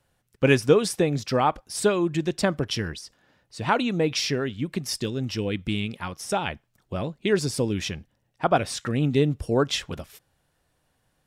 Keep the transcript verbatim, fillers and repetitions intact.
But as those things drop, so do the temperatures. So how do you make sure you can still enjoy being outside? Well, here's a solution. How about a screened-in porch with a